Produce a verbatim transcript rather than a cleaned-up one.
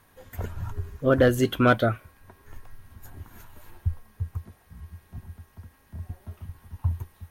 What does it matter?